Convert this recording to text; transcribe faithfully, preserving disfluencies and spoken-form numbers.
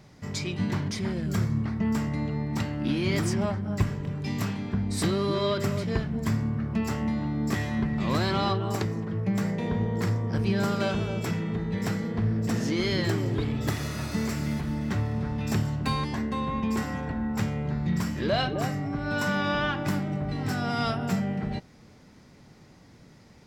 to tell. It's hard, so to tell when all of your love is in me. Love